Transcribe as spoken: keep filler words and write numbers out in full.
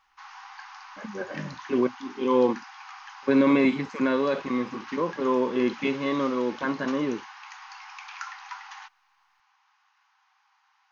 Qué bueno, pero pues no me dijiste una duda que me surgió, pero eh, ¿qué género cantan ellos?